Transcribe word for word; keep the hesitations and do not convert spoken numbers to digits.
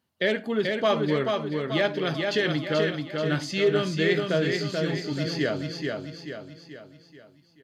Hércules, Hércules Power, Power y Atlas, Atlas Chemical, Chemical nacieron de esta decisión judicial. judicial.